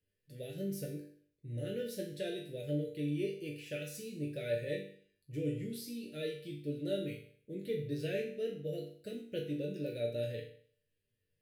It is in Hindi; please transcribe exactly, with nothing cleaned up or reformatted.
वाहन संघ मानव संचालित वाहनों के लिए एक शासी निकाय है जो यू सी आई की तुलना में उनके डिजाइन पर बहुत कम प्रतिबंध लगाता है।